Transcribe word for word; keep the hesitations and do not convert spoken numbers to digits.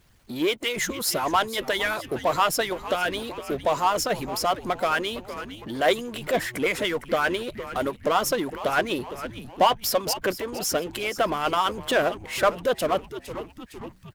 एतेषु सामान्यतया उपहासयुक्तानि, उपहासहिंसात्मकानि, लैङ्गिकश्लेषयुक्तानि, अनुप्रासयुक्तानि, पाप् संस्कृतिं सङ्केतमानान् च शब्दचमत्